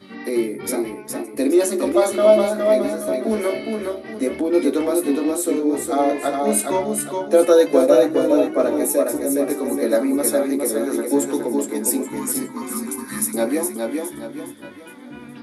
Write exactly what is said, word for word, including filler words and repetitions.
Eh, o sea, o sea, terminas en compás, regresas a Puno, de Puno te tomas, te tomas a, a Cusco, trata de cuadrar, de cuadrar para que sea exactamente como que la misma salida que regresas a Cusco, como que en cinco, en avión, en avión, en avión.